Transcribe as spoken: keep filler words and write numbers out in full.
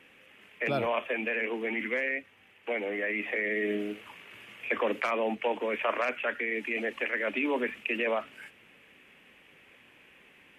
el claro. no ascender el Juvenil B, bueno, y ahí se, se cortaba un poco esa racha que tiene este Recreativo, que, que lleva